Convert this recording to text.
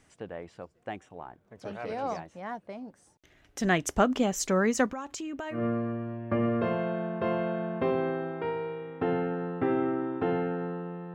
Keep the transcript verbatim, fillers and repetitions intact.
today. So thanks a lot. Thanks for having us, guys. Yeah, thanks. Tonight's Pubcast stories are brought to you by